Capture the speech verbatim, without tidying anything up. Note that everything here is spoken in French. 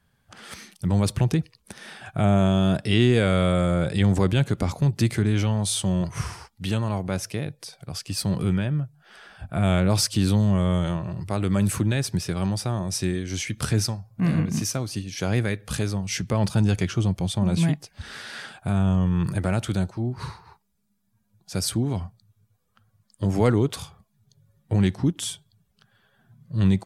eh ben on va se planter. Euh, et, euh, et on voit bien que par contre, dès que les gens sont bien dans leur basket, lorsqu'ils sont eux-mêmes, euh, lorsqu'ils ont, euh, on parle de mindfulness, mais c'est vraiment ça, hein, c'est je suis présent. Mmh. Euh, c'est ça aussi, j'arrive à être présent. Je suis pas en train de dire quelque chose en pensant à la ouais. suite. Euh, et ben là, tout d'un coup, ça s'ouvre, on voit l'autre, on l'écoute, on écoute.